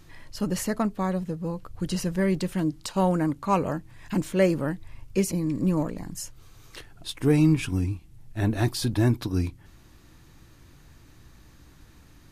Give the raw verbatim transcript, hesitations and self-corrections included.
So the second part of the book, which is a very different tone and color and flavor, is in New Orleans. Strangely and accidentally,